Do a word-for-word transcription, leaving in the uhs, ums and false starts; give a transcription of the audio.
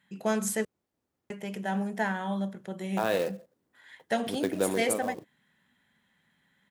E quando você vai ter que dar muita aula para poder Ah, recuperar. é. Então Vou ter quinta que e dar muita sexta vai aula.